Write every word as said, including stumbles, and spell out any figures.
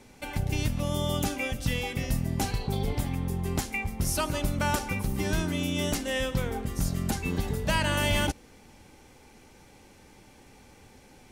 People were jaded, something about the fury in their words that I